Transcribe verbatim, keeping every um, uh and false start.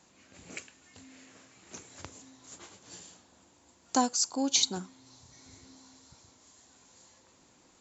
так скучно